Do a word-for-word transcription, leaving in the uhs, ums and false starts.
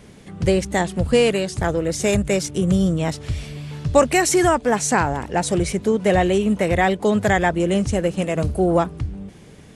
de estas mujeres, adolescentes y niñas. ¿Por qué ha sido aplazada la solicitud de la ley integral contra la violencia de género en Cuba?